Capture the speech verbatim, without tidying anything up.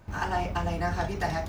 อะไรอะไรนะคะพี่แต่